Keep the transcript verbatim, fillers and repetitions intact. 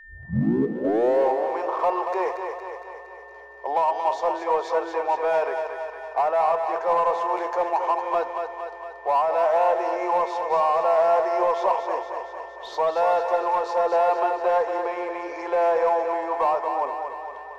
ومن خلقه. اللهم صل وسلم وبارك على عبدك ورسولك محمد وعلى آله وعلى آله وصحبه صلاة وسلاما دائمين إلى يوم يبعثون.